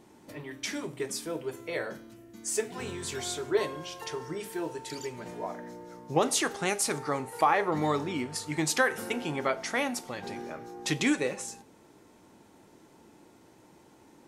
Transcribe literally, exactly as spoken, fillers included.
and your tube gets filled with air, simply use your syringe to refill the tubing with water. Once your plants have grown five or more leaves, you can start thinking about transplanting them. To do this,